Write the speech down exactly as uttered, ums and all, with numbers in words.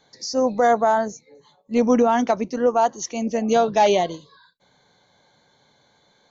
Suburbs liburuan kapitulu bat eskaintzen dio gaiari.